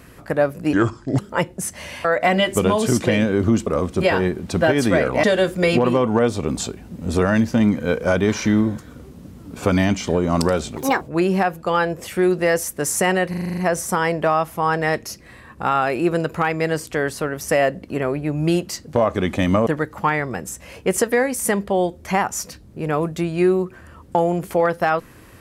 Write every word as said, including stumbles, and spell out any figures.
of the airlines, and it's but mostly it's who can, who's of to yeah, pay to pay the right. airline. Should have maybe. What about residency? Is there anything at issue financially on residency? No. We have gone through this. The Senate has signed off on it. Uh, even the Prime Minister sort of said, you know, you meet Pocket it came out. the requirements. It's a very simple test. You know, do you own four thousand?